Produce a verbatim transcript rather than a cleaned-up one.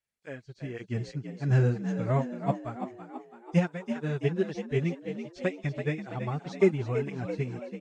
altså til Erik Jensen. Han havde større opbakning. Det har været ventet med spænding. De tre kandidater har meget forskellige holdninger til